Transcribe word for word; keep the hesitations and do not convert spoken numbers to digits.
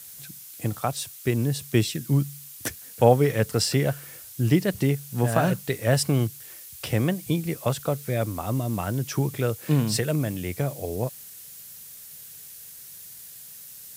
en ret spændende special ud, hvor vi adresserer lidt af det, hvorfor ja. at det er sådan, kan man egentlig også godt være meget, meget, meget naturglad, mm. selvom man ligger over